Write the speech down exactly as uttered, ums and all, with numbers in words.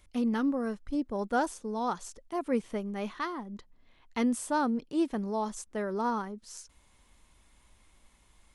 A number of people thus lost everything they had, and some even lost their lives.